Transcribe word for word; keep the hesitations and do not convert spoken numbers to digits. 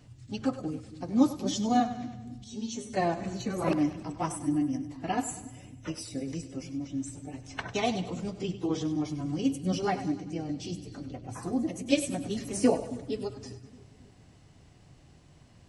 Никакой. Одно сплошное химическое разочарование. Опасный момент. Раз. И все. Здесь тоже можно собрать. Чайник внутри тоже можно мыть. Но желательно это делаем чистиком для посуды. А теперь смотрите. Все. И вот...